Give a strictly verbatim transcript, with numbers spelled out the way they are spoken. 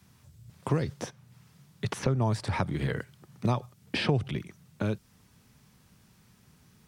Great. It's so nice to have you here. Now, shortly, uh,